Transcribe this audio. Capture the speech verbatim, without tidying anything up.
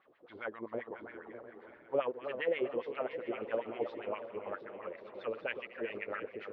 Is that going to make it? Well, today those plastic beans have most of the off the marketplace, so it's actually creating an artificial